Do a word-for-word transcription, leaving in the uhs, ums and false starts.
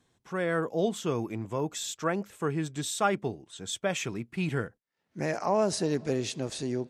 Prayer also invokes strength for his disciples, especially Peter. Με άσε ρε περισνόφσε ιου